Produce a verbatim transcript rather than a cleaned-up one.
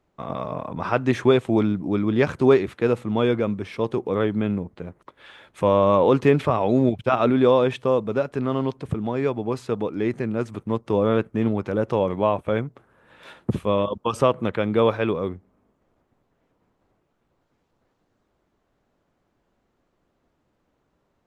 آه، محدش واقف وال... وال... واليخت واقف كده في المية جنب الشاطئ قريب منه وبتاع. فقلت ينفع اعوم وبتاع، قالوا لي اه قشطه. بدأت ان انا انط في المية، ببص ب... لقيت الناس بتنط ورايا اتنين وتلاتة واربعة، فاهم؟ فبسطنا، كان جو حلو قوي.